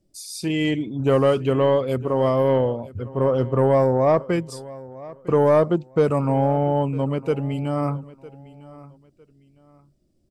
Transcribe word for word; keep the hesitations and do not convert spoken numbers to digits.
Sí, yo lo, yo lo he probado, he, pro- he probado Apex, probado Apex, pero no, no me termina,